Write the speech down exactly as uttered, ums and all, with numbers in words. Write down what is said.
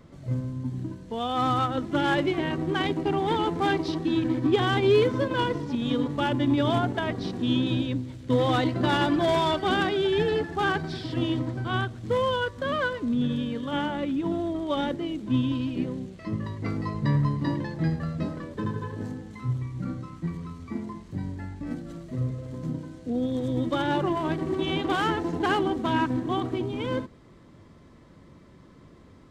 По заветной тропочке я износил подметочки, только новой подшил, а кто-то милою отбил. У воротнего столба, ох, нет